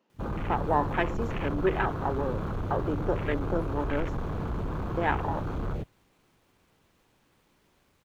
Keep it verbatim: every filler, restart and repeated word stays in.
But while crises can break out our outdated mental models, there are